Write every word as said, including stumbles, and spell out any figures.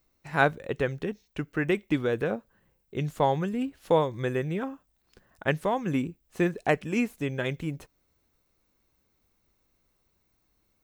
have attempted to predict the weather informally for millennia, and formally since at least the nineteenth